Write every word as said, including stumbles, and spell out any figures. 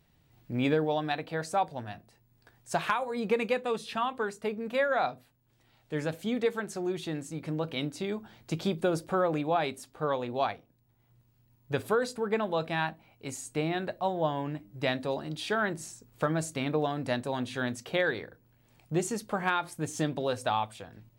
Neither will a Medicare supplement. So how are you going to get those chompers taken care of? There's a few different solutions you can look into to keep those pearly whites pearly white. The first we're going to look at is standalone dental insurance from a standalone dental insurance carrier. This is perhaps the simplest option.